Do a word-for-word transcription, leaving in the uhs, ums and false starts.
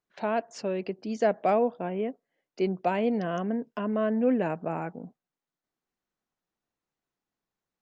Fahrzeuge dieser Baureihe den Beinamen Amanullah-Wagen.